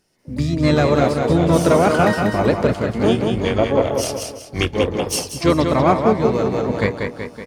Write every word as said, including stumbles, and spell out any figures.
Bien elaborado. ¿Tú no trabajas? Vale, perfecto. Bien elaborado. Mi turno. Yo no trabajo, yo duermo. Ok, ok, ok.